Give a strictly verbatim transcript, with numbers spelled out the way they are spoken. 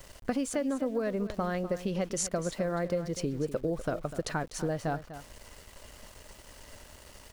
but he said not a word implying that he had discovered her identity with the author of the typed letter.